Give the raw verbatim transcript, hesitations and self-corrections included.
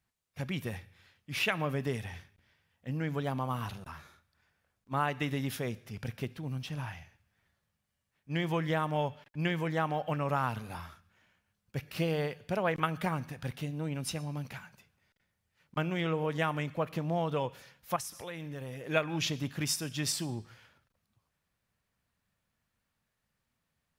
Capite? Riusciamo a vedere e noi vogliamo amarla, ma ha dei, dei difetti perché tu non ce l'hai. Noi vogliamo, noi vogliamo onorarla, perché, però è mancante perché noi non siamo mancanti. Ma noi lo vogliamo in qualche modo far splendere la luce di Cristo Gesù.